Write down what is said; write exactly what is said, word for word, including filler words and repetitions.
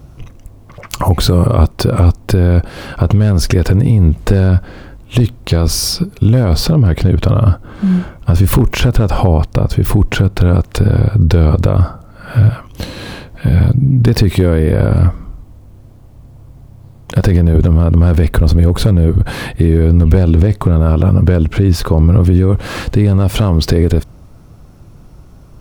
också att, att, att mänskligheten inte lyckas lösa de här knutarna. Mm. Att vi fortsätter att hata, att vi fortsätter att döda. Det tycker jag är... Jag tänker nu, de här, de här veckorna som är också nu är ju Nobelveckorna när alla Nobelpris kommer och vi gör det ena framsteget efter